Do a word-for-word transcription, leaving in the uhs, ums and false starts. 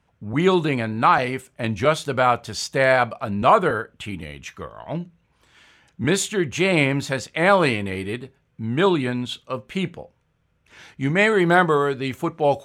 wielding a knife and just about to stab another teenage girl, Mister James has alienated millions of people. You may remember the football